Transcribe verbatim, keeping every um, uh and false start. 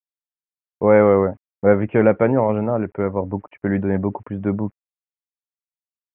Ouais, ouais, ouais. Ouais, vu que la panure, en général, elle peut avoir beaucoup, tu peux lui donner beaucoup plus de bouffe.